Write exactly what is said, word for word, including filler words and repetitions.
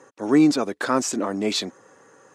Marines are the constant our nation